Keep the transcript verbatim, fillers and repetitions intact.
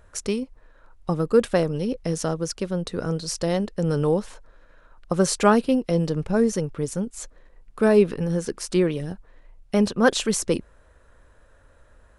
sixty, of a good family, as I was given to understand, in the north, of a striking and imposing presence, grave in his exterior, and much respect.